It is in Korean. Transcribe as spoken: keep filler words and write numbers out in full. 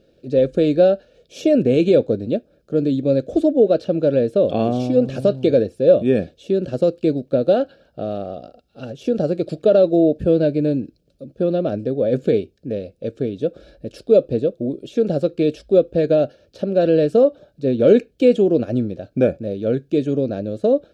이제 에프에이가 오십사 개였거든요. 그런데 이번에 코소보가 참가를 해서 아. 오십오 개가 됐어요. 예. 오십오 개 국가가 아, 아 오십오 개 국가라고 표현하기는 표현하면 안 되고 에프에이, 네, 에프에이죠. 네, 축구협회죠. 오십오 개의 축구협회가 참가를 해서 이제 열 개 조로 나뉩니다. 네. 네, 열 개 조로 나눠서